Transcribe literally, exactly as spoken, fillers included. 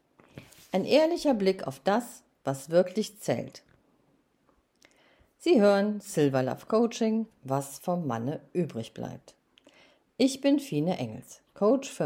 Ein ehrlicher Blick auf das, was wirklich zählt. Sie hören Silver Love Coaching, was vom Manne übrig bleibt. Ich bin Fine Engels, Coach für